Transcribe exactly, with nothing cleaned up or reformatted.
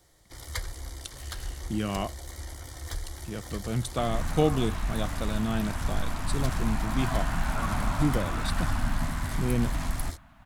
Ja, ja tuota, esimerkiksi tämä Cobley ajattelee näin, että, että silloin kun niin kuin viha on hyveellistä, niin